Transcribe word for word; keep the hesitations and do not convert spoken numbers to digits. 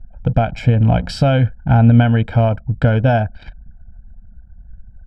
the battery in like so, and the memory card will go there.